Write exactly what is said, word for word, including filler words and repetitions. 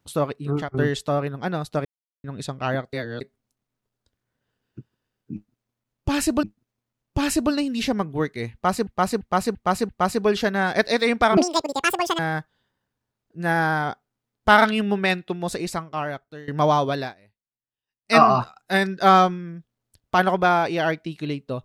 story, yung mm-hmm. chapter story ng ano, story ng isang character. Possible possible na hindi siya mag-work eh. Possible possible possible possible, possible siya na et, ito yung parang possible siya na na parang yung momentum mo sa isang character mawawala eh. And uh-oh. and um paano ko ba i-articulate to?